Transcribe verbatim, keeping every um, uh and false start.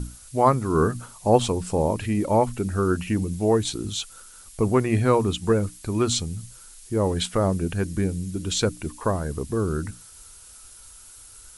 Wanderer also thought he often heard human voices, but when he held his breath to listen, he always found it had been the deceptive cry of a bird.